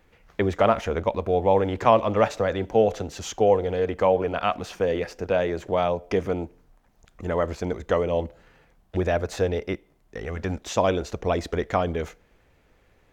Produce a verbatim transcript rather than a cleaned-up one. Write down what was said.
it was Garnacho that got the ball rolling. You can't underestimate the importance of scoring an early goal in that atmosphere yesterday as well, given, you know, everything that was going on with Everton. It, it you know, it didn't silence the place, but it kind of